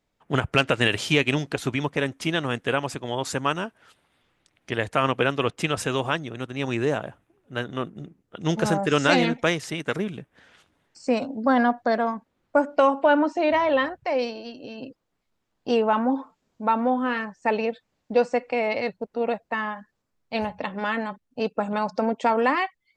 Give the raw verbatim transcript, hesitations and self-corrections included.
Unas plantas de energía que nunca supimos que eran chinas, nos enteramos hace como dos semanas que las estaban operando los chinos hace dos años y no teníamos idea. Na- no- nunca se Ah, enteró sí, nadie en el país, sí, terrible. sí, bueno, pero pues todos podemos seguir adelante y, y, y vamos, vamos a salir. Yo sé que el futuro está en nuestras manos y pues me gustó mucho hablar